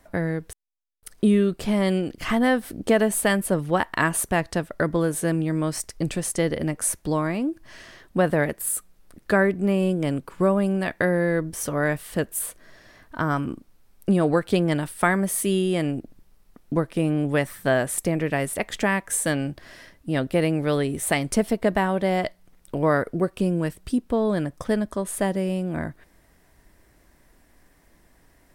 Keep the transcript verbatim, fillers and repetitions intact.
herbs. You can kind of get a sense of what aspect of herbalism you're most interested in exploring, whether it's gardening and growing the herbs, or if it's, um, you know, working in a pharmacy and working with the standardized extracts and, you know, getting really scientific about it, or working with people in a clinical setting, or